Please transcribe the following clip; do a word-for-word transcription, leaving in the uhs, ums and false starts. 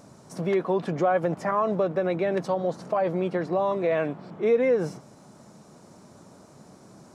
vehicle to drive in town, but then again, it's almost five meters long, and it is